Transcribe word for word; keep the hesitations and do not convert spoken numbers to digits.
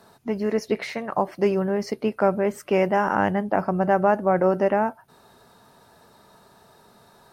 The jurisdiction of the university covers Kheda, Anand, Ahmedabad, Vadodara,